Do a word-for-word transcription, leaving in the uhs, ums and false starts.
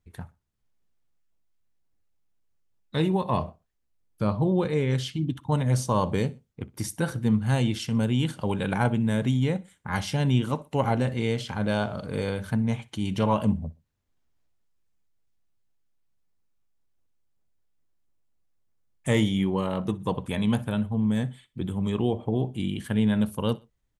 أيوة آه. فهو إيش، هي بتكون عصابة بتستخدم هاي الشماريخ أو الألعاب النارية عشان يغطوا على إيش، على آه خلينا نحكي جرائمهم. ايوه بالضبط. يعني مثلا هم بدهم يروحوا ي- خلينا نفرض